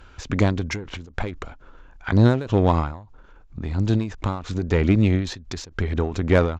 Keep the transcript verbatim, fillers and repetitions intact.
began to drip through the paper, and in a little while the underneath part of the Daily News had disappeared altogether.